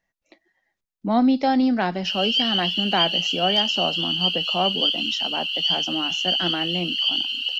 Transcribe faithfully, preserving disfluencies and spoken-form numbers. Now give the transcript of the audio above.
ما می‌دانیم روش‌هایی که همکنون در بسیاری از سازمان‌ها به کار برده می‌شود به طرز مؤثر عمل نمی‌کنند.